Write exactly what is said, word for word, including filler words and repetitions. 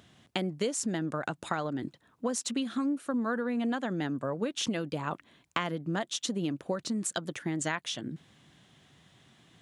And this member of Parliament was to be hung for murdering another member, which, no doubt, added much to the importance of the transaction.